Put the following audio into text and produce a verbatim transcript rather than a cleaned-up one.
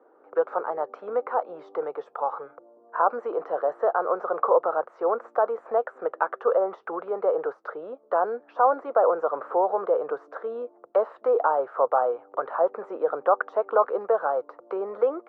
wird von einer Thieme-K I-Stimme gesprochen. Haben Sie Interesse an unseren Kooperations-Study-Snacks mit aktuellen Studien der Industrie? Dann schauen Sie bei unserem Forum der Industrie F D I vorbei und halten Sie Ihren Doc-Check-Login bereit. Den Link